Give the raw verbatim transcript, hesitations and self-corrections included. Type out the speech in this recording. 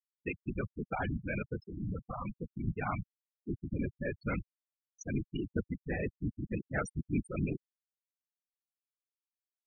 deckt sich auch total mit meiner persönlichen Erfahrung vor vielen Jahren. Das ist eine Zeit lang Sanitäter, Sicherheit, die den ersten Dienst annehmen.